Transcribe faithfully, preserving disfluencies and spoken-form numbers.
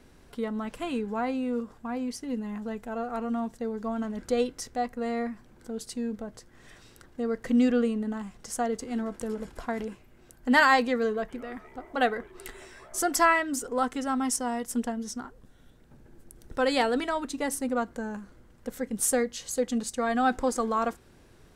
I'm like, hey, why are you why are you sitting there? Like, I don't I don't know if they were going on a date back there, those two, but they were canoodling, and I decided to interrupt their little party. And then I get really lucky there, but whatever. Sometimes luck is on my side, sometimes it's not. But uh, yeah, let me know what you guys think about the the freaking search, search and destroy. I know I post a lot of